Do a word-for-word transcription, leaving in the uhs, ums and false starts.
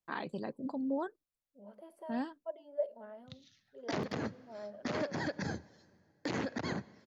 Tại thì lại cũng không muốn. Ủa thế sao? Đó. Có đi dạy ngoài không? Đi làm thêm ngoài ở đâu?